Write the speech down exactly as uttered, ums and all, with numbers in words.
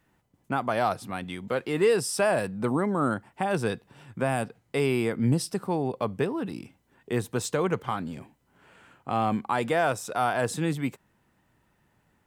Not by us, mind you, but it is said, the rumor has it, that a mystical ability is bestowed upon you. Um, I guess uh, as soon as you become...